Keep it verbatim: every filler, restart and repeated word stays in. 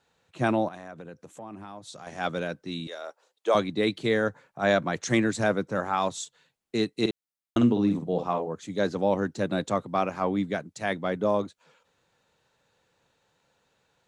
kennel. I have it at the fun house. I have it at the uh, doggy daycare. I have my trainers have it at their house. It is unbelievable how it works. You guys have all heard Ted and I talk about it, how we've gotten tagged by dogs.